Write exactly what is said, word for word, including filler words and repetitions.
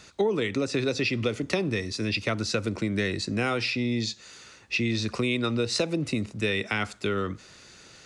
Or later, let's say let's say she bled for ten days, and then she counted seven clean days, and now she's she's clean on the seventeenth day after